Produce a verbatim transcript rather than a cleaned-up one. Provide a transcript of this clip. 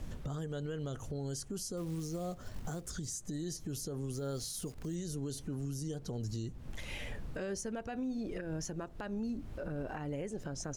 par Emmanuel Macron. Est-ce que ça vous a attristé? Est-ce que ça vous a surprise ou est-ce que vous y attendiez? euh, Ça m'a pas mis, euh, ça m'a pas mis euh, à l'aise. Enfin, ça,